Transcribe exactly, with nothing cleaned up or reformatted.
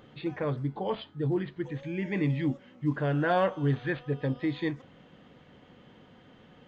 comes because the Holy Spirit is living in you. You can now resist the temptation